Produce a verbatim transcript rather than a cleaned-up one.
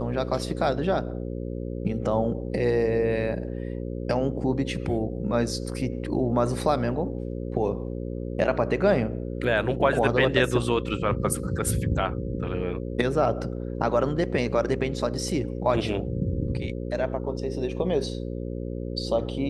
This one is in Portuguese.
estão já classificados já. Então, é, é um clube, tipo, mas, que, mas o Flamengo, pô, era pra ter ganho. É, não pode Concordo, depender dos ser... outros pra classificar, tá ligado? Exato. Agora não depende, agora depende só de si. Ótimo. Uhum. Porque era pra acontecer isso desde o começo. Só que